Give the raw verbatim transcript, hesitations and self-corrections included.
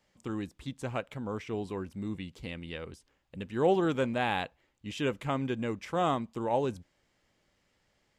through his Pizza Hut commercials or his movie cameos. And if you're older than that, you should have come to know Trump through all his